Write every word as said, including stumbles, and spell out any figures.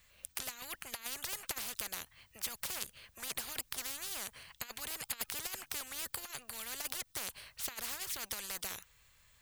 Cloud nine ᱨᱮᱱ ᱛᱟᱦᱮᱸ ᱠᱟᱱᱟ ᱡᱚᱠᱷᱮᱡ ᱢᱤᱫ ᱦᱚᱲ ᱠᱤᱨᱤᱧᱤᱭᱟᱹ ᱟᱵᱚᱨᱮᱱ ᱟᱹᱠᱤᱞᱟᱱ ᱠᱟᱹᱢᱤᱭᱟᱹ ᱠᱚᱣᱟᱜ ᱜᱚᱲᱚ ᱞᱟᱹᱜᱤᱫ ᱛᱮ ᱥᱟᱨᱦᱟᱣᱮ ᱥᱚᱫᱚᱨ ᱞᱮᱫᱟ ᱾